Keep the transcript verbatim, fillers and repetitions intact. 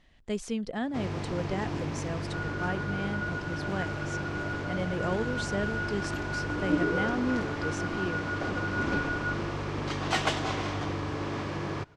They seemed unable to adapt themselves to the white man and his ways, and in the older settled districts they have now nearly disappeared.